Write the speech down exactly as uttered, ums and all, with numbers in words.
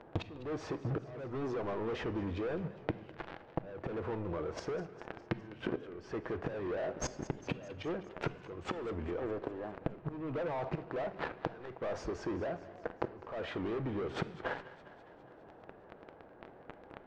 içinde aradığın zaman ulaşabileceğin e, telefon numarası, sekreterya ihtiyacı konusu olabiliyor. Evet hocam. Bunu da rahatlıkla dernek vasıtasıyla karşılayabiliyorsun.